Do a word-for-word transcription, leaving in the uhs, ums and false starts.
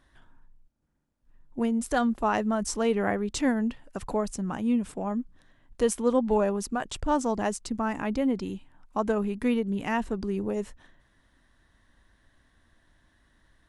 When some five months later I returned, of course in my uniform, this little boy was much puzzled as to my identity, although he greeted me affably with,